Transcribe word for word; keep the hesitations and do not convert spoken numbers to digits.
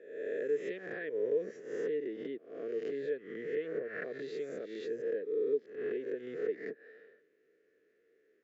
At the same time, most edit on occasion refrain from publishing submissions that look blatantly fake.